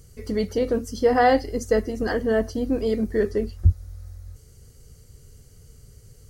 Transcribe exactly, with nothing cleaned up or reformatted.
Effektivität und Sicherheit ist er diesen Alternativen ebenbürtig.